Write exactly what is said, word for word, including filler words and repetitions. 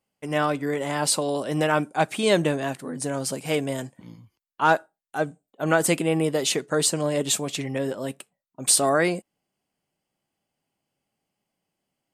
and now you're an asshole. And then I'm, I P M'd him afterwards, and I was like, hey, man, mm. I, I, I'm not taking any of that shit personally. I just want you to know that, like, I'm sorry.